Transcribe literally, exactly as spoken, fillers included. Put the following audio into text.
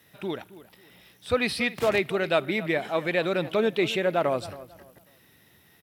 Solicito a leitura da Bíblia ao vereador Antônio Teixeira da Rosa.